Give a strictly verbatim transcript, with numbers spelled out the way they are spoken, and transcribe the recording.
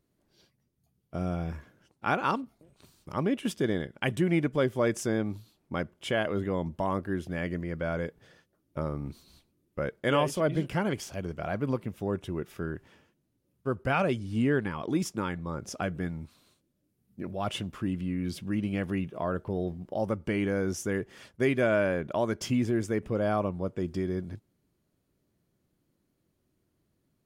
Uh, I, I'm I'm interested in it. I do need to play Flight Sim. My chat was going bonkers, nagging me about it. Um, but and yeah, also I've been kind of excited about it. I've been looking forward to it for for about a year now, at least nine months. I've been you know, watching previews, reading every article, all the betas, they they'd uh, all the teasers they put out on what they did in.